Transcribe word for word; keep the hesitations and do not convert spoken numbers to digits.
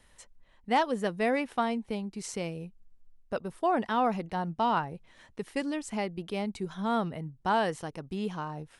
That was a very fine thing to say. But before an hour had gone by, the fiddler's head began to hum and buzz like a beehive.